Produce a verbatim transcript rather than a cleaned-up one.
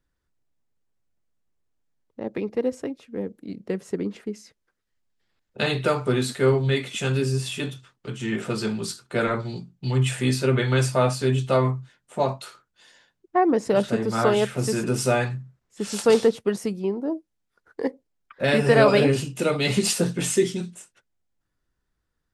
É bem interessante, é- e deve ser bem difícil. É, então, por isso que eu meio que tinha desistido de fazer música, porque era mu- muito difícil, era bem mais fácil editar foto, Ah, mas eu acho que editar tu sonha, imagem, se, fazer esse- design. se esse sonho tá te perseguindo, É, eu, é literalmente. literalmente tá perseguindo.